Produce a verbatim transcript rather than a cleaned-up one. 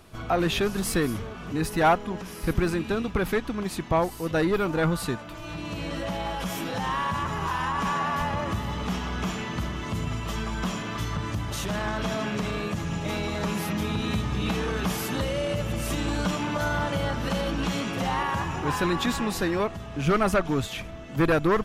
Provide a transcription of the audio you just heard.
Alexandre Ceni, neste ato, representando o prefeito municipal Odair André Rossetto. O excelentíssimo senhor Jonas Agosti, vereador